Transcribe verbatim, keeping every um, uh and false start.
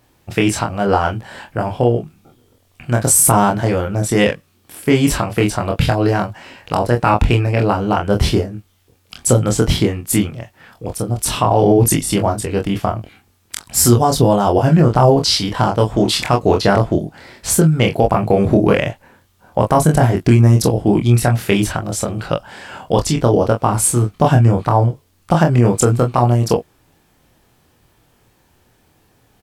非常的蓝，然后那个山还有那些非常非常的漂亮，然后再搭配那个蓝蓝的天，真的是天境诶，我真的超级喜欢这个地方。实话说啦，我还没有到其他的湖，其他国家的湖，是美国班公湖诶，我到现在还对那座湖印象非常的深刻。我记得我的巴士都还没有到，都还没有真正到那一座